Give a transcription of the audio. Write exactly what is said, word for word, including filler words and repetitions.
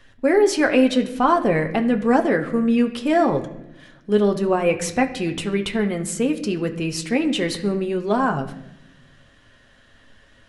Where is your aged father and the brother whom you killed? Little do I expect you to return in safety with these strangers whom you love."